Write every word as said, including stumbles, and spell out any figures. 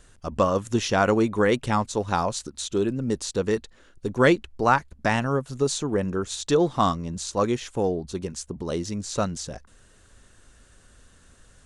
Above the shadowy gray council house that stood in the midst of it, the great black banner of the surrender still hung in sluggish folds against the blazing sunset.